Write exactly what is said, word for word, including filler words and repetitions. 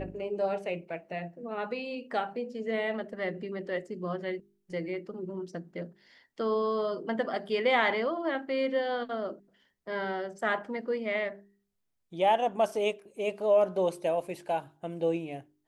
अपने इंदौर साइड पड़ता है, तो वहाँ भी काफी चीजें हैं, मतलब एमपी में तो ऐसी बहुत सारी जगह तुम घूम सकते हो। तो मतलब अकेले आ रहे हो या फिर अ, अ, साथ में कोई है? यार अब बस एक एक और दोस्त है ऑफिस का, हम दो ही हैं।